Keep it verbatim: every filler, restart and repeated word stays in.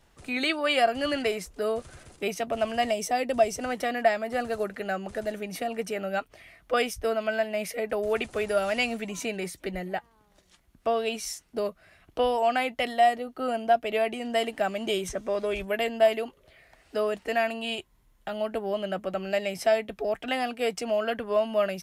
കിളി പോയി ഇറങ്ങുന്നുണ്ട് ഗൈസ്. ഗൈസ് അപ്പോൾ നമ്മൾ നൈസായിട്ട് ബൈസിനെ വെച്ചാൽ ഡാമേജ് നമുക്ക് കൊടുക്കുന്നുണ്ട്. നമുക്ക് എന്തായാലും ഫിനിഷ് നമുക്ക് ചെയ്യാൻ നോക്കാം. അപ്പോൾ ഗൈസ് ദോ നമ്മൾ നൈസായിട്ട് ഓടിപ്പോയതോ അവനെ അങ്ങ് ഫിനിഷ് ചെയ്യുന്നുണ്ട് ഗൈസ്. പിന്നല്ല അപ്പോൾ ഗൈസ് ദോ അപ്പോൾ ഓണായിട്ട് എല്ലാവർക്കും എന്താ പരിപാടി എന്തായാലും കമൻറ്റ് ഗൈസ്. അപ്പോൾ അതോ ഇവിടെ എന്തായാലും ദോ ഒരുത്തനാണെങ്കിൽ അങ്ങോട്ട് പോകുന്നുണ്ട്. അപ്പോൾ നമ്മൾ നൈസായിട്ട് പോർട്ടലെ ഞങ്ങൾക്ക് വെച്ച് മുകളിലോട്ട് പോകാൻ പോകണം.